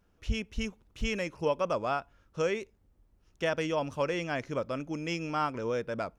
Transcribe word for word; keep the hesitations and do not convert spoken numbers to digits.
พี่พี่พี่ในครัวก็แบบว่าเฮ้ยแกไปยอมเขาได้ยังไงคือแบบตอนนั้นกูนิ่งมากเลยเว้ยแต่แบบ